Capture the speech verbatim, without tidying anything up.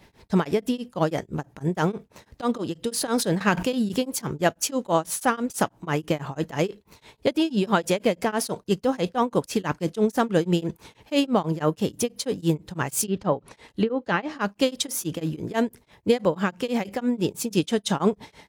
同埋一啲個人物品等。當局亦都相信客機已經沉入超過三十米嘅海底。一啲遇害者嘅家屬亦都喺當局設立嘅中心裏面，希望有奇蹟出現，同埋試圖了解客機出事嘅原因。呢一部客機喺今年先至出廠，